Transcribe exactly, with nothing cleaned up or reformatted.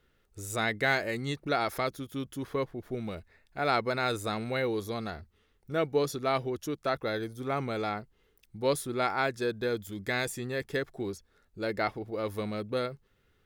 zã ga enyi kple afã tututu ƒe ƒoƒo me, elabena zã mɔe wòzɔna. Ne bɔsu la ho tso taklaɖedu la me la, bɔsu la adze ɖe du gã si nye Cape Coast le gaƒoƒo eve megbe.